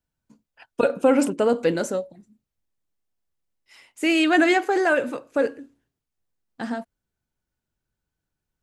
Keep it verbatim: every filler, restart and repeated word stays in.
Fue, fue un resultado penoso. Sí, bueno, ya fue la... fue- fue- ajá.